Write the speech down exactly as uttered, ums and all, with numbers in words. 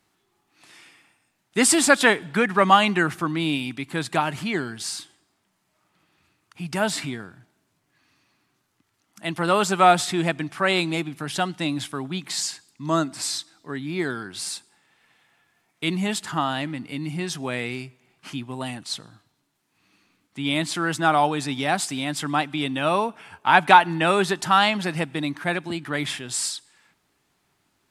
This is such a good reminder for me because God hears. He does hear. And for those of us who have been praying maybe for some things for weeks, months, or years, in His time and in His way, He will answer. The answer is not always a yes. The answer might be a no. I've gotten no's at times that have been incredibly gracious.